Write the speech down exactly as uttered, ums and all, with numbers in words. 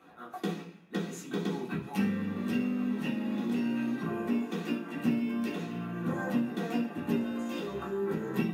Let me see you move.